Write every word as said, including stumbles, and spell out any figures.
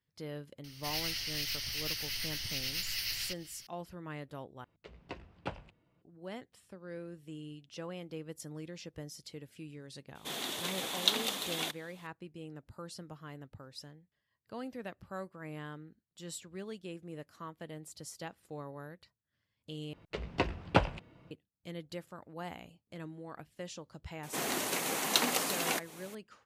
active in volunteering for political campaigns since all through my adult life. Went through the Joanne Davidson Leadership Institute a few years ago. And I had always been very happy being the person behind the person. Going through that program just really gave me the confidence to step forward and in a different way, in a more official capacity. So I really